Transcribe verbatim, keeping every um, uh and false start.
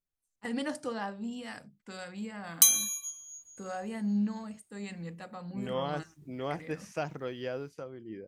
Al menos todavía, todavía, todavía no estoy en mi etapa muy No has, romántica, no has creo. desarrollado esa habilidad.